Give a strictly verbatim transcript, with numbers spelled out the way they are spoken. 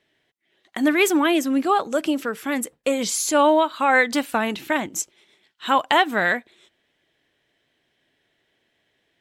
And the reason why is when we go out looking for friends, it is so hard to find friends. However,